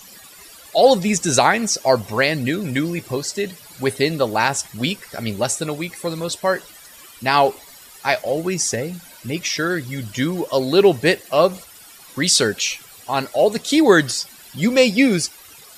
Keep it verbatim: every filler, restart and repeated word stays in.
All of these designs are brand new, newly posted within the last week. I mean, less than a week for the most part. Now, I always say, make sure you do a little bit of research on all the keywords you may use